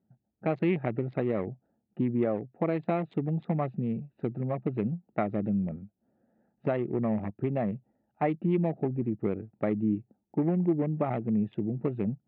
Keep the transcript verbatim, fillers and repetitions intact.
गासै हादोरसायाव गिबियाव फरायसा सुबुं समाजनि सोद्रोमाफोरजों दाजादोंमोन, जाय उनाव हाबफैनाय आइ टि मावख'गिरिफोर बायदि गुबुन गुबुन बाहागोनि सुबुंफोरजों